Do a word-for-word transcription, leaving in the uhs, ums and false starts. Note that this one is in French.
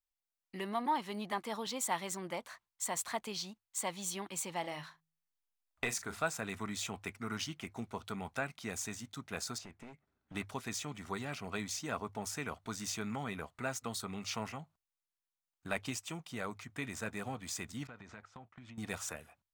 Le moment est venu d'interroger sa raison d'être, sa stratégie, sa vision et ses valeurs. Est-ce que face à l'évolution technologique et comportementale qui a saisi toute la société, les professions du voyage ont réussi à repenser leur positionnement et leur place dans ce monde changeant ? La question qui a occupé les adhérents du C E D I V a des accents plus universels.